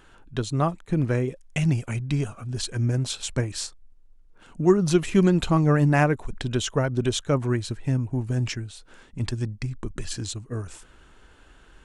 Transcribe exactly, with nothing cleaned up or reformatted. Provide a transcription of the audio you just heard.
does not convey any idea of this immense space. Words of human tongue are inadequate to describe the discoveries of him who ventures into the deep abysses of earth.